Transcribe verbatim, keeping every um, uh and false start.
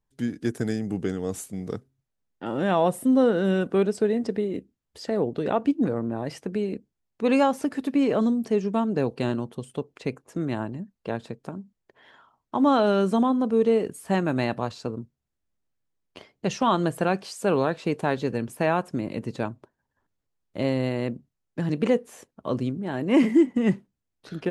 bir yeteneğim bu benim aslında. Ya aslında e, böyle söyleyince bir şey oldu. Ya bilmiyorum ya işte bir böyle ya aslında kötü bir anım tecrübem de yok yani otostop çektim yani gerçekten. Ama e, zamanla böyle sevmemeye başladım. Ya şu an mesela kişisel olarak şeyi tercih ederim. Seyahat mi edeceğim? Ee, Hani bilet alayım yani. Çünkü